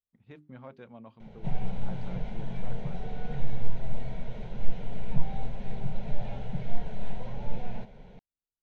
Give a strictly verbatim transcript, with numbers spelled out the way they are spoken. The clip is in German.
hilft mir heute immer noch im beruflichen Alltag jeden Tag weiter.